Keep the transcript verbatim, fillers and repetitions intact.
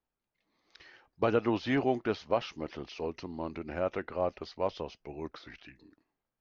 Bei der Dosierung des Waschmittels sollte man den Härtegrad des Wassers berücksichtigen.